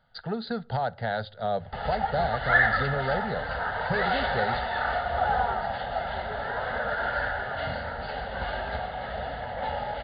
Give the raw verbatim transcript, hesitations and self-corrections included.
Exclusive podcast of Fight Back on Zoomer Radio. Heard weekdays.